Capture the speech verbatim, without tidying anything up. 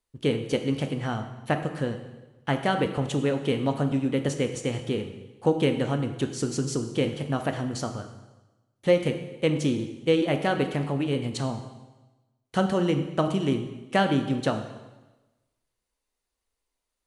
เกมเจ็ดลิมแคกินฮาวแฟตเพอร์เคอร์ไอเก้าเบ็ดคงชูเวลเกมมอคอนยูยูเดต้าสเตทสเตทเกมโคเกมเดอะฮอตหนึ่งจุดศูนย์ศูนย์ศูนย์เกมแคทนอฟแฟตฮันนูซอเวอร์เพลย์เทคเอ็มจีเอไอเก้าเบ็ดแคมคองวีเอ็นเห็นช่องทอนโทนลินตองที่ลินเก้าดียุงจอง